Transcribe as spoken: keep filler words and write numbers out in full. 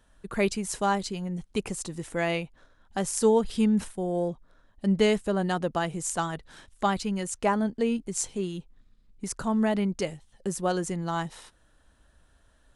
Eucrates fighting in the thickest of the fray. I saw him fall, and there fell another by his side, fighting as gallantly as he, his comrade in death as well as in life.